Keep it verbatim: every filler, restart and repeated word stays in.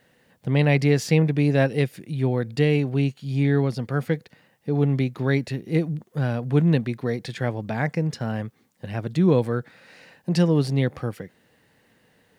The main idea seemed to be that if your day, week, year wasn't perfect, it wouldn't be great to, it uh, wouldn't it be great to travel back in time and have a do-over until it was near perfect.